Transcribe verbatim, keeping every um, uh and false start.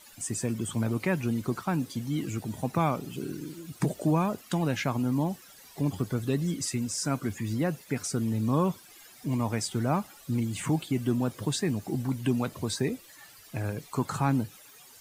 c'est celle de son avocat, Johnny Cochran, qui dit « Je comprends pas, je... pourquoi tant d'acharnement contre Puff Daddy ? C'est une simple fusillade, personne n'est mort, on en reste là, mais il faut qu'il y ait deux mois de procès. » Donc au bout de deux mois de procès, euh, Cochran